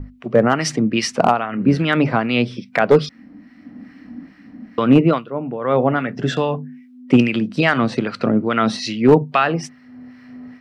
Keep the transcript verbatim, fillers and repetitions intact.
που περνάνε στην πίστα. Άρα, αν μπεις μια μηχανή έχει εκατό χιλιάδες, τον ίδιο τρόπο μπορώ εγώ να μετρήσω την ηλικία ενός ηλεκτρονικού ενός σι σι γιου πάλι